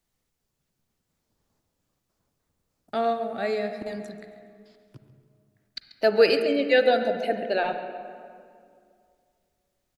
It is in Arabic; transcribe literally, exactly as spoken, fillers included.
اه ايوه فهمتك. طب وايه تاني رياضة انت بتحب تلعب؟